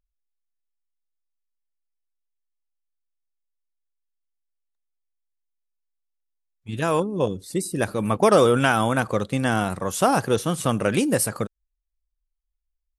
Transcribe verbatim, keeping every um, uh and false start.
Mirá vos, sí, sí, las, me acuerdo de una, unas cortinas rosadas, creo que son, son re lindas esas cortinas.